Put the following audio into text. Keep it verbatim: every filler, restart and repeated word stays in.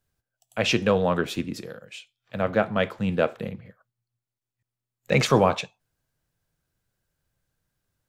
I should no longer see these errors. And I've got my cleaned up name here. Thanks for watching.